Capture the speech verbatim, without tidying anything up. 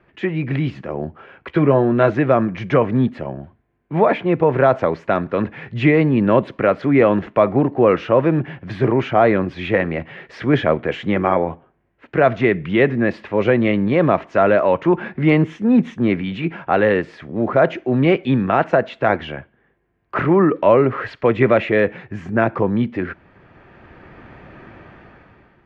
czyli glizdą, którą nazywam dżdżownicą. Właśnie powracał stamtąd. Dzień i noc pracuje on w pagórku olszowym, wzruszając ziemię. Słyszał też niemało. Wprawdzie biedne stworzenie nie ma wcale oczu, więc nic nie widzi, ale słuchać umie i macać także. Król Olch spodziewa się znakomitych